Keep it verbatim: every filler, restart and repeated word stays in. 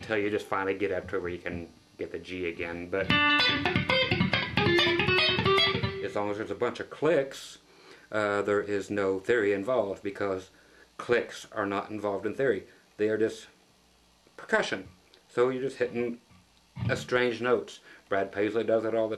until you just finally get up to where you can get the G again. But as long as there's a bunch of clicks, uh, there is no theory involved, because clicks are not involved in theory. They are just percussion. So you're just hitting a strange notes. Brad Paisley does it all the